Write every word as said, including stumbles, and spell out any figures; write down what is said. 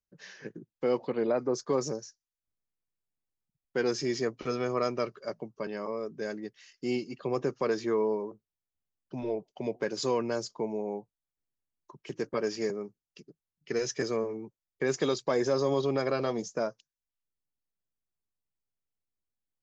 Puede ocurrir las dos cosas, pero sí, siempre es mejor andar acompañado de alguien. ¿Y, y cómo te pareció como, como personas, como, qué te parecieron? ¿Qué- ¿Crees que son, crees que los paisas somos una gran amistad?